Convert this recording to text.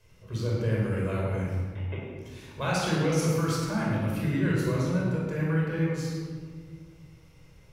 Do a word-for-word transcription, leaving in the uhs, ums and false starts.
Present Danbury that way. Last year was the first time in a few years, wasn't it, that Danbury Day was